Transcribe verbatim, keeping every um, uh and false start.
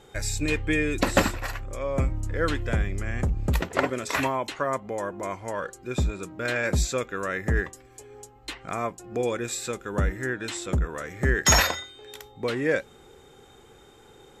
Snippets, uh, everything, man. Even a small prop bar by Hart. This is a bad sucker right here. I boy, this sucker right here, this sucker right here. But yeah.